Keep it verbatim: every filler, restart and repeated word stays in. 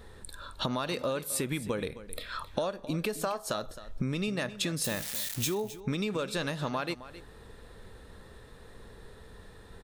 हमारे अर्थ से भी बड़े। और इनके साथ साथ मिनी नेपच्यून्स हैं जो मिनी वर्जन है हमारे